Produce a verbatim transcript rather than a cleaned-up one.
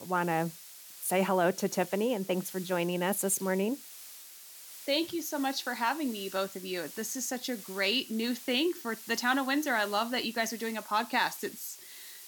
want to say hello to Tiffany, and thanks for joining us this morning. Thank you so much for having me, both of you. This is such a great new thing for the town of Windsor. I love that you guys are doing a podcast. It's